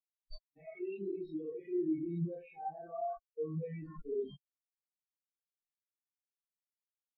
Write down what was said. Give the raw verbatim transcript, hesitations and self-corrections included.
Mary is located within the Shire of Dungannon.